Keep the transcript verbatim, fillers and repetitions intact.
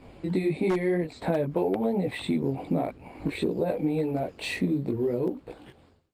to do here is tie a bow in if she will not, if she'll let me and not chew the rope.